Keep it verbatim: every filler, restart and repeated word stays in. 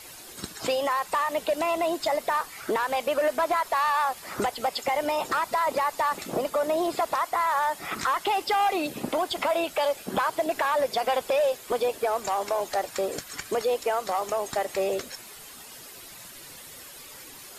सीना तान के मैं नहीं चलता, ना मैं बिगुल बजाता, बच बच कर मैं आता जाता, इनको नहीं सताता। आंखें चौड़ी पूंछ खड़ी कर दांत निकाल झगड़ते, मुझे क्यों भौं भौं करते, मुझे क्यों भौं भौं करते।